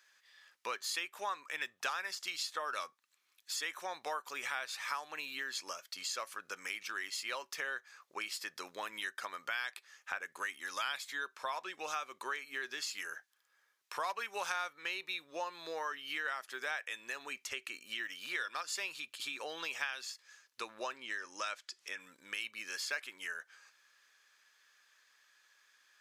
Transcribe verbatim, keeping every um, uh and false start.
But Saquon, in a dynasty startup, Saquon Barkley has how many years left? He suffered the major A C L tear, wasted the one year coming back, had a great year last year, probably will have a great year this year. Probably will have maybe one more year after that, and then we take it year to year. I'm not saying he, he only has the one year left in maybe the second year.